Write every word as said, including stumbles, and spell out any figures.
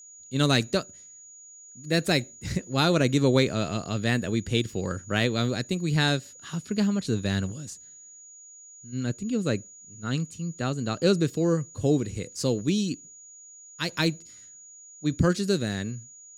You know, like, don't, that's like, why would I give away a, a, a van that we paid for, right? I think we have, I forget how much the van was. I think it was like nineteen thousand dollars. It was before COVID hit. So we, I, I, we purchased the van.